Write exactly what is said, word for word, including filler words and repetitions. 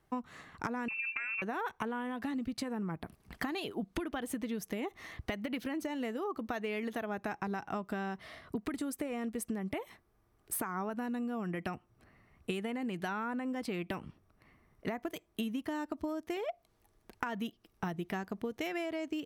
అలా కదా అలాగా అనిపించేది అనమాట. కానీ ఇప్పుడు పరిస్థితి చూస్తే పెద్ద డిఫరెన్స్ ఏం లేదు. ఒక పదేళ్ళ తర్వాత అలా ఒక ఇప్పుడు చూస్తే ఏమనిపిస్తుందంటే సావధానంగా ఉండటం, ఏదైనా నిదానంగా చేయటం, లేకపోతే ఇది కాకపోతే అది అది కాకపోతే వేరేది